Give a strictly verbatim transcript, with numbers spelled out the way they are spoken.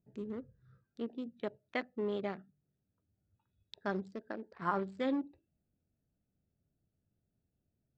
करती हूँ, क्योंकि जब तक मेरा कम से कम थाउज़ेंड